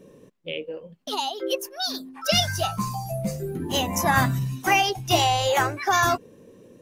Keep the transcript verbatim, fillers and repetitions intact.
There you go. Hey, it's me, J J. It's a great day on Coke.